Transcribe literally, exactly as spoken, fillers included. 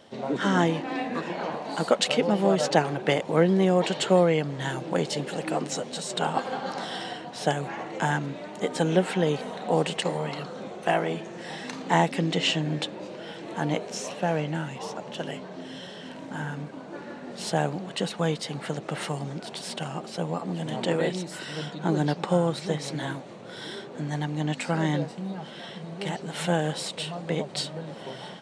Hi. I've got to keep my voice down a bit. We're in the auditorium now, waiting for the concert to start. So, um, it's a lovely auditorium, very air-conditioned, and it's very nice, actually. Um, so, we're just waiting for the performance to start. So what I'm going to do is, I'm going to pause this now, and then I'm going to try and get the first bit